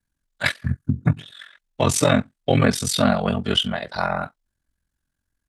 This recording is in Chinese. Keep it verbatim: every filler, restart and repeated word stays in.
我算我每次算，我要不就是买它